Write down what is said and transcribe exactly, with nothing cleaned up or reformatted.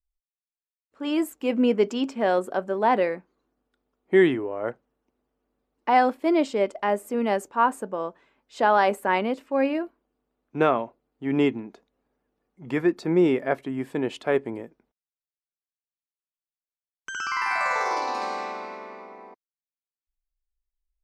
Please give me the details of the letter. Here you are. I'll finish it as soon as possible. Shall I sign it for you? No, you needn't. Give it to me after you finish typing it.